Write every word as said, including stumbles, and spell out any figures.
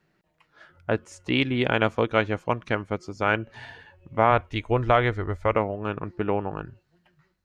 Als Deli ein erfolgreicher Frontkämpfer zu sein, war die Grundlage für Beförderungen und Belohnungen.